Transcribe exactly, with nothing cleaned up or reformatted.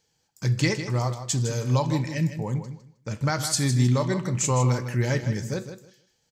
a GET route to the login endpoint that maps to the login controller create method,